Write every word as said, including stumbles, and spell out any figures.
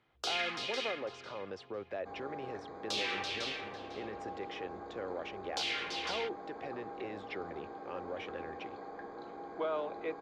Um, one of our Lex columnists wrote that Germany has been like a junkie in its addiction to Russian gas. How dependent is Germany on Russian energy? Well, it